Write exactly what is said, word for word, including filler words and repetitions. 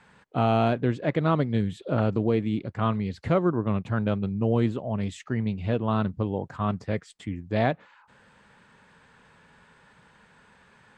Uh, there's economic news, uh, the way the economy is covered. We're going to turn down the noise on a screaming headline and put a little context to that.